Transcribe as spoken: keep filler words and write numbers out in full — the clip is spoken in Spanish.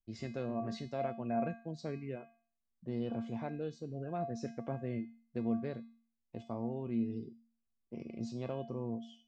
Y siento, me siento ahora con la responsabilidad de reflejarlo eso en los demás, de ser capaz de devolver el favor y de, de enseñar a otros